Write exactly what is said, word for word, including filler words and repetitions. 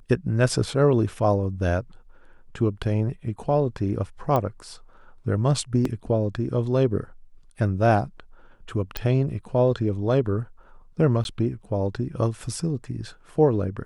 it necessarily followed that to obtain equality of products, there must be equality of labor, and that to obtain equality of labor, there must be equality of facilities for labor.